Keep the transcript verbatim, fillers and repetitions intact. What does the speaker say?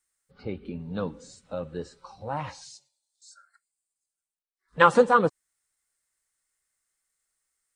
taking notes of this class. Now, since I'm a